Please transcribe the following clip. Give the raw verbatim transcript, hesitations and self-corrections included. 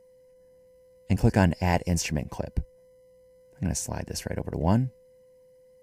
and click on Add Instrument Clip. I'm going to slide this right over to one.